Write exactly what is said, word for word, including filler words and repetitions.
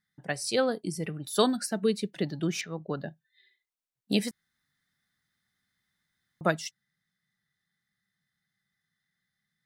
просела из-за революционных событий предыдущего года. Неофициально батюшки